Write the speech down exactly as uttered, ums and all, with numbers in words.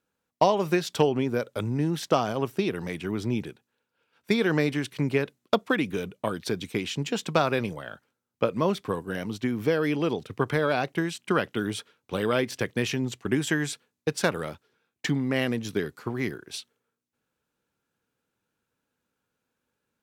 All of this told me that a new style of theater major was needed. Theater majors can get a pretty good arts education just about anywhere, but most programs do very little to prepare actors, directors, playwrights, technicians, producers, et cetera to manage their careers.